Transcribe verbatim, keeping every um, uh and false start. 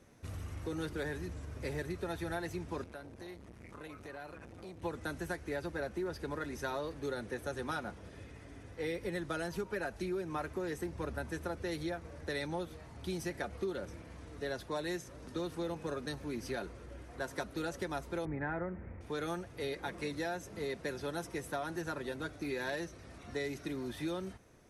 Con nuestro ejército, ejército nacional es importante reiterar importantes actividades operativas que hemos realizado durante esta semana. Eh, en el balance operativo, en marco de esta importante estrategia, tenemos quince capturas, de las cuales dos fueron por orden judicial. Las capturas que más predominaron fueron eh, aquellas eh, personas que estaban desarrollando actividades de distribución